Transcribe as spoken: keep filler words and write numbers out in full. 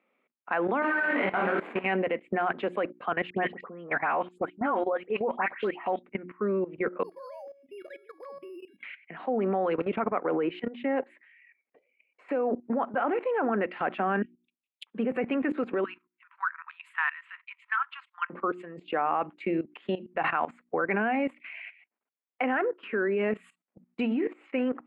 I learn and understand that it's not just like punishment to clean your house. Like, no, like it will actually help improve your overall feeling and well-being. And holy moly, when you talk about relationships. So what, the other thing I wanted to touch on, because I think this was really important what you said, is that it's not just one person's job to keep the house organized. And I'm curious, do you think